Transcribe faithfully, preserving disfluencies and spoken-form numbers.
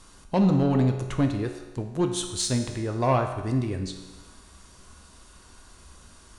On the morning of the twentieth, the woods were seen to be alive with Indians.